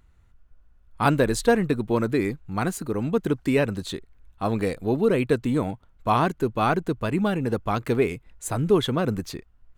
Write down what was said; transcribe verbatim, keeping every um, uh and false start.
அந்த ரெஸ்டாரண்டுக்கு போனது மனசுக்கு ரொம்ப திருப்தியா இருந்துச்சு. அவங்க ஒவ்வொரு ஐட்டத்தையும் பார்த்து பார்த்து பரிமாறினத பாக்கவே சந்தோஷமா இருந்துச்சு.